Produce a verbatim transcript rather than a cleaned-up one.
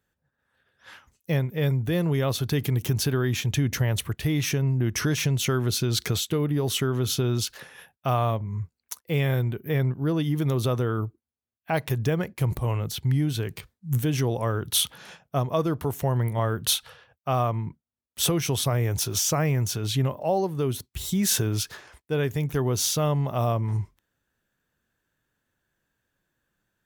And and then we also take into consideration, too, transportation, nutrition services, custodial services, um, and and really even those other academic components, music, visual arts, um, other performing arts, um, social sciences, sciences, you know, all of those pieces that I think there was some... Um,